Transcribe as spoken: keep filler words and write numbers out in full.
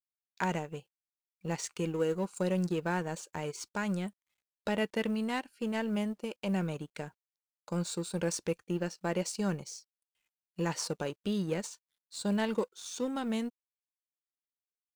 árabe, las que luego fueron llevadas a España para terminar finalmente en América, con sus respectivas variaciones. Las sopaipillas son algo sumamente